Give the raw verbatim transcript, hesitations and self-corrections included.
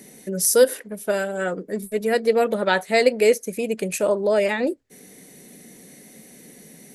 من الصفر. فالفيديوهات دي برضو هبعتها لك، جايز تفيدك ان شاء الله يعني.